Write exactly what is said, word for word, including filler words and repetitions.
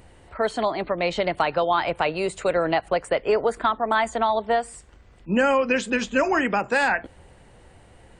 personal information if I go on, if I use Twitter or Netflix, that it was compromised in all of this? No, there's, there's no worry about that.